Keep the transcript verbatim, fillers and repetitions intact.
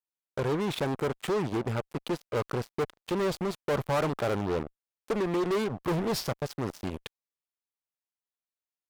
روی شنکر چھُ ییٚمہِ ہفتہٕ کِس ٲخرس پٮ۪ٹھ چنئیس منٛز پرفارم کرن وول تہٕ مےٚ میلے برٛونٛہمِس صفس منٛز سیٖٹ